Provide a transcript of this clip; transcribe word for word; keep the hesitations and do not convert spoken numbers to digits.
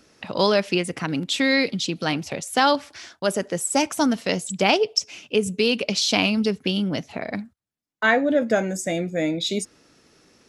all her fears are coming true and she blames herself. Was it the sex on the first date? Is Big ashamed of being with her? I would have done the same thing. She's